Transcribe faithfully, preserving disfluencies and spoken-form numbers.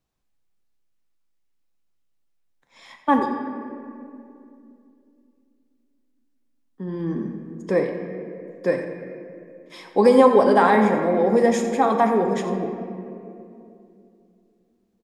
那你，嗯，对对，我跟你讲，我的答案是什么？我会在树上，但是我会生火。